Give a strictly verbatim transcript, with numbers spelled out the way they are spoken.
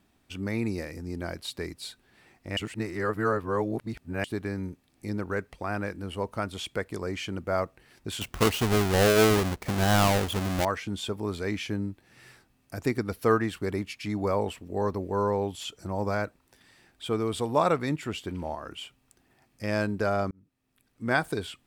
mania in the United States. And certainly Vera will be interested in, in the Red Planet, and there's all kinds of speculation about this is Percival Lowell and the canals and the Martian civilization. I think in the thirties we had H G Wells' War of the Worlds and all that. So there was a lot of interest in Mars. And um, Mathis